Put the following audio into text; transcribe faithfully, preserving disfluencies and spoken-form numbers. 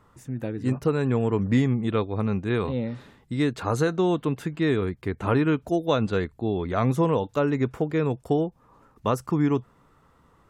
있습니다. 그죠? 인터넷 용어로 밈이라고 하는데요. 예. 이게 자세도 좀 특이해요. 이렇게 다리를 꼬고 앉아 있고 양손을 엇갈리게 포개놓고 마스크 위로